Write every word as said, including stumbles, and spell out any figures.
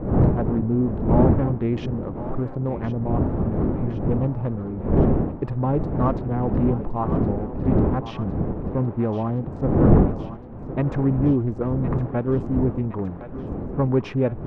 had removed all foundation of personal animosity between him and Henry, it might not now be impossible to detach him from the alliance of France, and to renew his own confederacy with England, from which he had